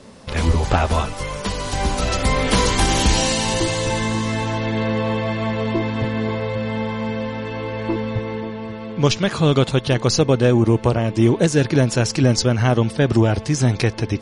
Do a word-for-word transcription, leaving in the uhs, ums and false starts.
Európával. Most meghallgathatják a Szabad Európa Rádió ezerkilencszázkilencvenhárom. február tizenkettedik